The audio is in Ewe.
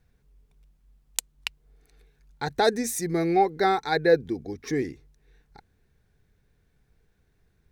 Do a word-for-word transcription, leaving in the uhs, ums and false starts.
Atadi si me ŋɔ gã aɖe do go tsoe.